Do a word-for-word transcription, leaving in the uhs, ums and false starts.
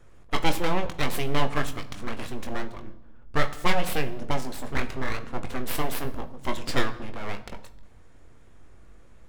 At this moment, they'll see no prospect of my getting to London, but very soon the business of my command will become so simple that a child may direct it.